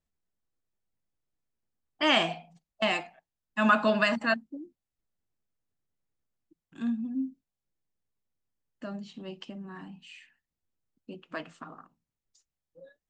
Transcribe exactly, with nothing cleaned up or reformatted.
É, é, é uma conversa. Uhum. Então, deixa eu ver o que mais. O que a gente pode falar?